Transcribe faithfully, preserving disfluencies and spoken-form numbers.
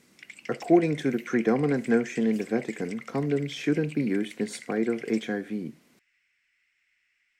According to the predominant notion in the Vatican, condoms shouldn't be used in spite of H I V.